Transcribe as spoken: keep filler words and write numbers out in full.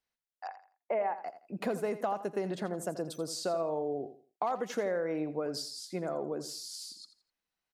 because they thought that the indeterminate sentence was so arbitrary, was, you know, was